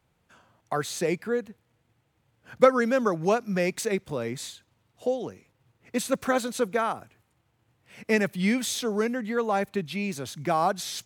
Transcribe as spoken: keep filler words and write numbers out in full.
are sacred. But remember, what makes a place holy? It's the presence of God. And if you've surrendered your life to Jesus, God's